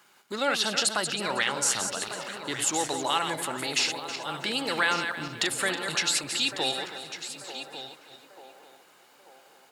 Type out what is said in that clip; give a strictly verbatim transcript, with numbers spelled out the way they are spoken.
We learn a ton just by being around somebody. We absorb a lot of information. On being around different, interesting people,